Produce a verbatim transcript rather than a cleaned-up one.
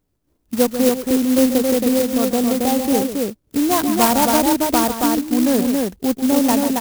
ᱡᱚᱠᱷᱮᱡ ᱛᱤᱨᱞᱟᱹ ᱥᱮᱪᱮᱫᱤᱭᱟᱹ ᱵᱚᱫᱚᱞ ᱞᱮᱫᱟᱭ ᱡᱮ ᱤᱧᱟᱹᱜ ᱵᱟᱨᱟᱵᱟᱨᱤ ᱯᱟᱨᱴᱤ ᱦᱩᱱᱟᱹᱨ ᱩᱛᱱᱟᱹᱣ ᱞᱟᱹᱜᱤᱫ